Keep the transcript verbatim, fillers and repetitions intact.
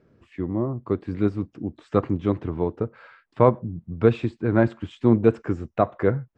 филма, който излезе от, от устата на Джон Траволта. Това беше една изключително детска затапка.